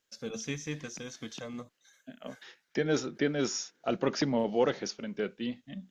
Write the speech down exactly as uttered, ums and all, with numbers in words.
Pero sí, sí, te estoy escuchando. Oh, Tienes, tienes al próximo Borges frente a ti, ¿eh?